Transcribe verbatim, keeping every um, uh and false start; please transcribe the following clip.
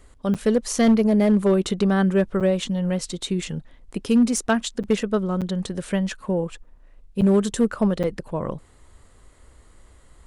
On Philip sending an envoy to demand reparation and restitution, the king dispatched the Bishop of London to the French court in order to accommodate the quarrel.